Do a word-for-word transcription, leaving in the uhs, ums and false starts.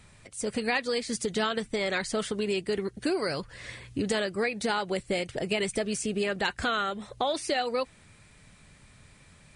So congratulations to Jonathan, our social media guru. You've done a great job with it. Again, it's W C B M dot com. Also, real